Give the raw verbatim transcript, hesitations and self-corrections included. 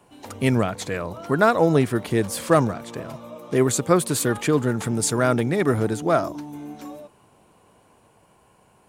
in Rochdale were not only for kids from Rochdale. They were supposed to serve children from the surrounding neighborhood as well.